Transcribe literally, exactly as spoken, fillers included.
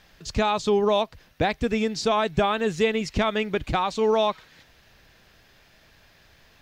It's Castle Rock. Back to the inside. Dinah Zenny's coming, but Castle Rock